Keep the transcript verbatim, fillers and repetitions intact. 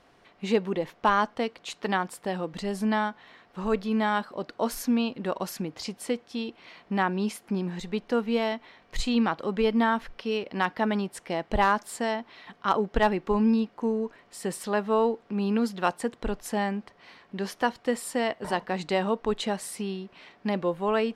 že bude v pátek čtrnáctého března v hodinách od osmi do osmi třiceti na místním hřbitově přijímat objednávky na kamenické práce a úpravy pomníků se slevou minus dvacet procent. Dostavte se za každého počasí nebo volejte